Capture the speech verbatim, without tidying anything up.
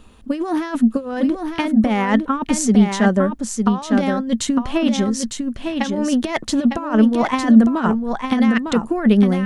We will have good we will have and bad opposite and bad each other, opposite all each other, down the two pages. The two pages. And when we get to the bottom, we we'll add them up we'll add and act accordingly.